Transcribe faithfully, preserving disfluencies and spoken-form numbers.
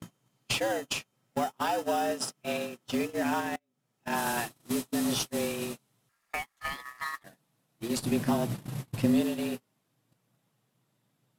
church where I was a junior high uh, youth ministry. It used to be called Community